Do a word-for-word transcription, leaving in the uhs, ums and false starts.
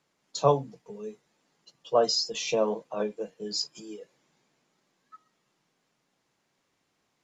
told the boy to place the shell over his ear.